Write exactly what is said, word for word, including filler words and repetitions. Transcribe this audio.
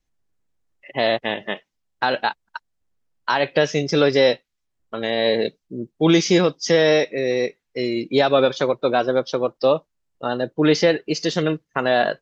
হ্যাঁ, হ্যাঁ, হ্যাঁ। আর আ- আরেকটা সিন ছিল যে মানে উম, পুলিশই হচ্ছে এ, এই ইয়াবা ব্যবসা করতো, গাঁজা ব্যবসা করতো। মানে পুলিশের স্টেশনে থানা